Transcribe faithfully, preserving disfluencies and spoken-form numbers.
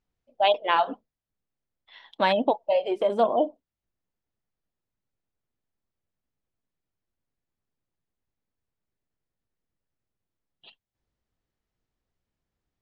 Quen lắm. Mà anh không về thì sẽ dỗi.